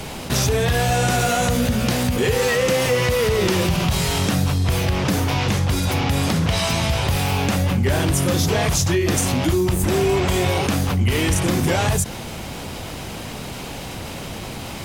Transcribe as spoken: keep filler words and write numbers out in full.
Ganz versteckt stehst du vor mir, gehst im Kreis.